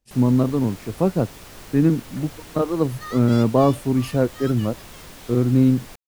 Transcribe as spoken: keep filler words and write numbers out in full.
Düşmanlardan oluşuyor. Fakat benim bu konularda da e, bazı soru işaretlerim var. Örneğin